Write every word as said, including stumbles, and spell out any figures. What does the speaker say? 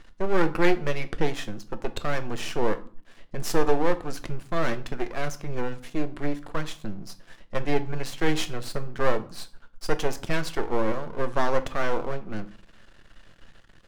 There were a great many patients, but the time was short, and so the work was confined to the asking of a few brief questions and the administration of some drugs, such as castor oil or volatile ointment.